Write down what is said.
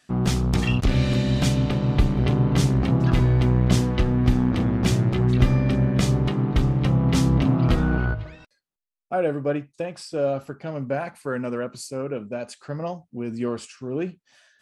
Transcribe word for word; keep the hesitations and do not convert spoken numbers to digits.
All right, everybody. Thanks uh, for coming back for another episode of That's Criminal with yours truly.